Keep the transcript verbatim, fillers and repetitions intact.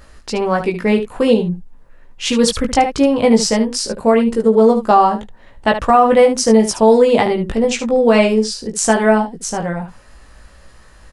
acting like a great queen. She was protecting innocence according to the will of God, that providence in its holy and impenetrable ways, et cetera, et cetera.